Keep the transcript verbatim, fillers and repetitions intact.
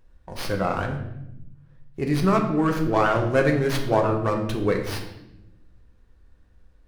said I. "It is not worth while letting this water run to waste."